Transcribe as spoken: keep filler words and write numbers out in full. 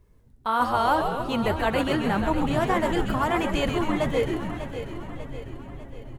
ஆஹா, இந்த கடையில் நம்ப முடியாத அளவில் காரணி தேர்வு உள்ளது.